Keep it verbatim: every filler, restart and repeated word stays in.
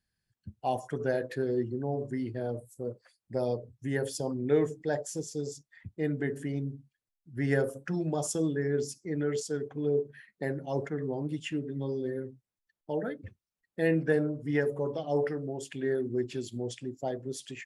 After that, uh, you know, we have uh, the we have some nerve plexuses in between. We have two muscle layers, inner circular and outer longitudinal layer. All right. And then we have got the outermost layer, which is mostly fibrous tissue.